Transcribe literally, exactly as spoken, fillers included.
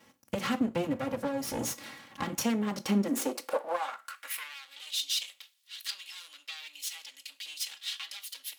It hadn't been a bed of roses, and Tim had a tendency to put work before our relationship, coming home and burying his head in the computer, and often